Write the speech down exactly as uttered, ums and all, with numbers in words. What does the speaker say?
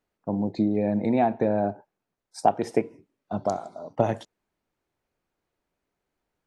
Kemudian ini ada statistik apa bahagia